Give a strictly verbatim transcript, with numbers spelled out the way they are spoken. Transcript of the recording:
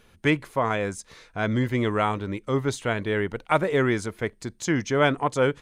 big fires uh, moving around in the Overstrand area, but other areas affected too. Joanne Otto